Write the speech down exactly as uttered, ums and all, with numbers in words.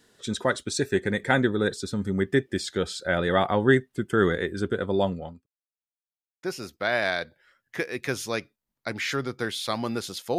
It's quite specific, and it kind of relates to something we did discuss earlier. I'll, I'll read through it. It is a bit of a long one. This is bad because, like, I'm sure that there's someone this is for.